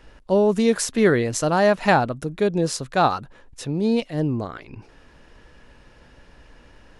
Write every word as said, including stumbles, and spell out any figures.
Oh, the experience that I have had of the goodness of God to me and mine.